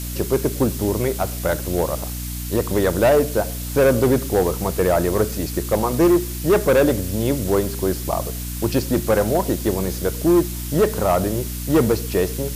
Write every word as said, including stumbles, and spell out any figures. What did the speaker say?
чіпити культурний аспект ворога. Як виявляється, серед довідкових матеріалів російських командирів є перелік днів воїнської слави. У числі перемог, які вони святкують, є крадені, є безчесні